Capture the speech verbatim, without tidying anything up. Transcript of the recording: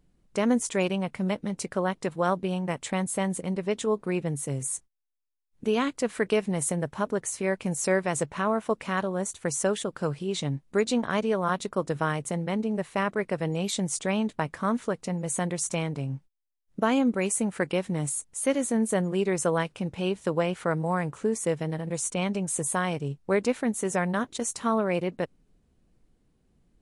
demonstrating a commitment to collective well-being that transcends individual grievances. The act of forgiveness in the public sphere can serve as a powerful catalyst for social cohesion, bridging ideological divides and mending the fabric of a nation strained by conflict and misunderstanding. By embracing forgiveness, citizens and leaders alike can pave the way for a more inclusive and understanding society, where differences are not just tolerated but